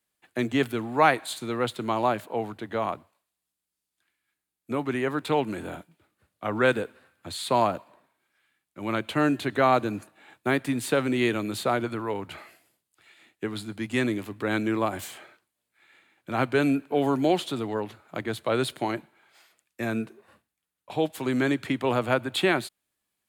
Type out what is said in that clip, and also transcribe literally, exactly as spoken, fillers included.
and give the rights to the rest of my life over to God. Nobody ever told me that. I read it. I saw it. And when I turned to God in nineteen seventy-eight on the side of the road, it was the beginning of a brand new life. And I've been over most of the world, I guess, by this point, and hopefully many people have had the chance.